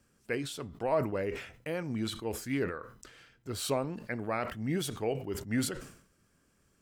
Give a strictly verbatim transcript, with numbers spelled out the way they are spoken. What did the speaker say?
face of Broadway and musical theater. The sung and rapped musical with music